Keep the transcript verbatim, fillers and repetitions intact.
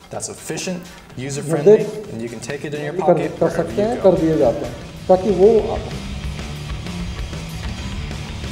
That's efficient, user-friendly, and you can take it in your pocket wherever you go.